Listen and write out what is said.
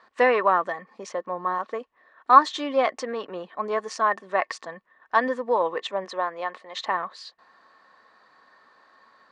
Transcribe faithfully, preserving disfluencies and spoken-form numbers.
"Very well, then," he said more mildly. "Ask Juliet to meet me on the other side of the Rexton, under the wall which runs around the unfinished house."